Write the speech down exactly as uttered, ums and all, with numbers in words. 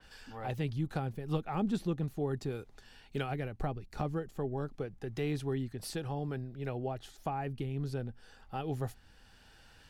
Right. I think UConn fans, look, I'm just looking forward to, you know, I got to probably cover it for work, but the days where you can sit home and, you know, watch five games and uh, over